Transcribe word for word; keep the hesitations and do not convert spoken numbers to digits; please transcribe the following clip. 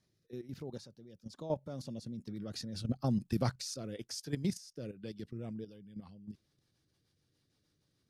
ifrågasätter vetenskapen, sådana som inte vill vaccinera sig, som är antivaxare, extremister, lägger programledaren i hand.